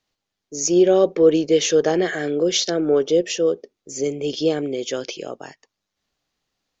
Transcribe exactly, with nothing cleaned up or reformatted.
زیرا بریده شدن انگشتم موجب شد زندگیم نجات یابد.